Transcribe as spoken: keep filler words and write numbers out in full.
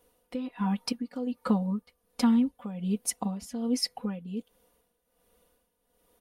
They are typically called time credits or service credit.